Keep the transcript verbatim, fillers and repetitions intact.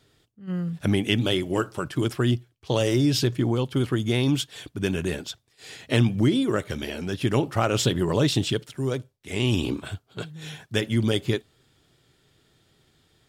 Mm. I mean, it may work for two or three plays, if you will, two or three games, but then it ends. And we recommend that you don't try to save your relationship through a game, mm-hmm. that you make it